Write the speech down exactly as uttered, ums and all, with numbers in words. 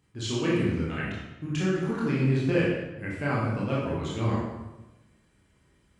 This awakened the knight, who turned quickly in his bed and found that the leper was gone.